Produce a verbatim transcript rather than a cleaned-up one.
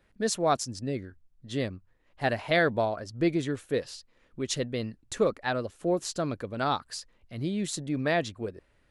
Miss Watson's nigger, Jim, had a hairball as big as your fist, which had been took out of the fourth stomach of an ox, and he used to do magic with it.